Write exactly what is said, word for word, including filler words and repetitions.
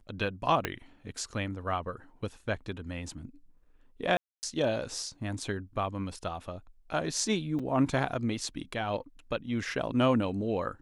"A dead body!" exclaimed the robber, with affected amazement. "Yes, yes," answered Baba Mustapha. "I see you want to have me speak out, but you shall know no more.